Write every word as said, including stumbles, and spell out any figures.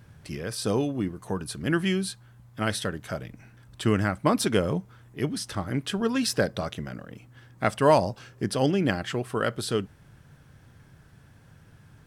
Yeah, so we recorded some interviews, and I started cutting. Two and a half months ago, it was time to release that documentary. After all, it's only natural for episode